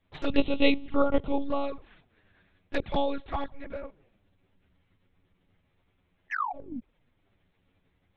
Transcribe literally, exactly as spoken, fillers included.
So this is a vertical love that Paul is talking about.